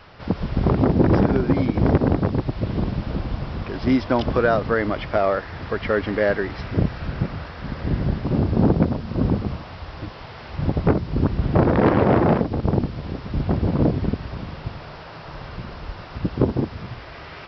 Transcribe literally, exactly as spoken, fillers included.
two of these, because these don't put out very much power for charging batteries.